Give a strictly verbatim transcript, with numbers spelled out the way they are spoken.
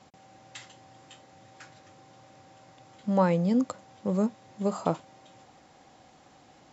майнинг в вх